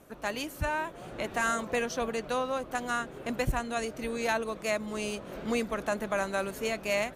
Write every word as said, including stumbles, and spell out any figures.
Hortalizas, están, pero sobre todo están a, empezando a distribuir algo que es muy, muy importante para Andalucía, que es